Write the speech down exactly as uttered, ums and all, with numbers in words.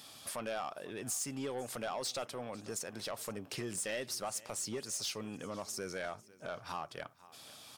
von der Inszenierung, von der Ausstattung und letztendlich auch von dem Kill selbst, was passiert, ist es schon immer noch sehr, sehr äh, hart, ja.